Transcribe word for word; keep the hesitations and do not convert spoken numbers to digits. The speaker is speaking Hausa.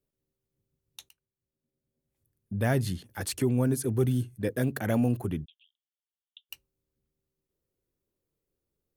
Daji a cikin wani tsibiri da ɗan ƙaramin kududdufi.